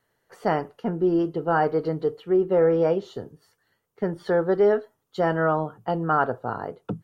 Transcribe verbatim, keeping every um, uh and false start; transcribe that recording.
Accent can be divided into three variations: conservative, general, and modified.